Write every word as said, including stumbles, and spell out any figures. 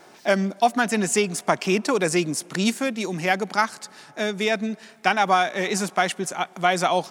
Ähm, oftmals sind es Segenspakete oder Segensbriefe, die umhergebracht äh, werden. Dann aber äh, ist es beispielsweise auch